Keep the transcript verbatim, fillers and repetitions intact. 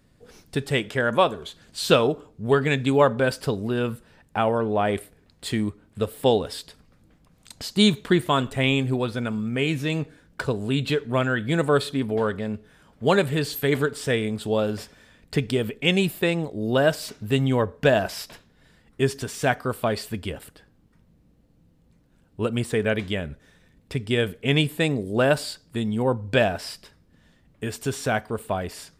to take care of others. So we're going to do our best to live our life to the fullest. Steve Prefontaine, who was an amazing collegiate runner, University of Oregon, one of his favorite sayings was, to give anything less than your best is to sacrifice the gift. Let me say that again. To give anything less than your best is to sacrifice